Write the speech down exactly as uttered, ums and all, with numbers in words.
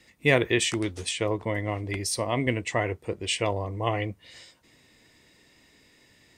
he had an issue with the shell going on these, so I'm going to try to put the shell on mine.